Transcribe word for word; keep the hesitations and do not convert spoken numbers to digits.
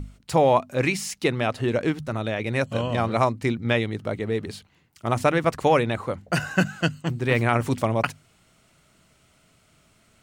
ta risken med att hyra ut den här lägenheten oh. i andra hand till mig och mitt Backyard Babies. Annars hade vi varit kvar i Nässjö. Drängen hade fortfarande varit